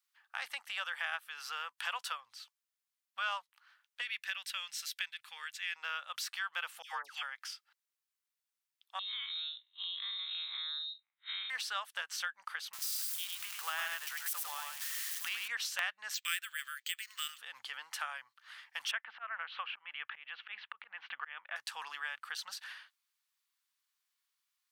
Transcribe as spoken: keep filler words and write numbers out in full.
I think the other half is uh, pedal tones. Well, maybe pedal tones, suspended chords, and uh, obscure metaphoric lyrics. Um, yourself that certain Christmas. Eat, be glad, and drink the wine. Leave your sadness by the river, giving love and giving time. And check us out on our social media pages, Facebook and Instagram, at Totally Rad Christmas.